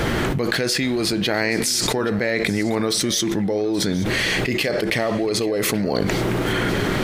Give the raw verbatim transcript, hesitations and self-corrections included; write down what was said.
because he was a Giants quarterback and he won those two Super Bowls and he kept the Cowboys away from one.